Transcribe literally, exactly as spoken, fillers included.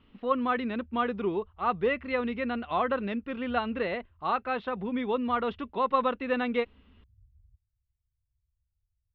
Phone ಮಾಡಿ ನೆನಪು ಮಾಡಿದ್ರು ಆ ಬೇಕರಿ ಅವನಿಗೆ ನನ್ನ ಆರ್ಡರ್ ನೆನ್ಪಿರ್ಲಿಲ್ಲ ಅಂದ್ರೆ ಆಕಾಶ ಭೂಮಿ ಒಂದ್ ಮಾಡೋಷ್ಟು ಕೋಪ ಬರ್ತಿದೆ ನಂಗೆ.